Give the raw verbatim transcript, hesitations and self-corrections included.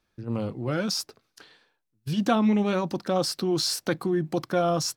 Můžeme uvést. Vítám u nového podcastu Stekuj podcast.